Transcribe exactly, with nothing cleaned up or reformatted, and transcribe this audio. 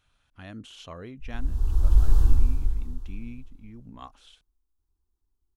I am sorry, Janet, but I believe indeed you must.